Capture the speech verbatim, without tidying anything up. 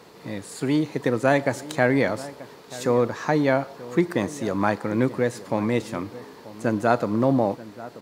Three heterozygous carriers showed higher frequency of micronucleus formation than that of normal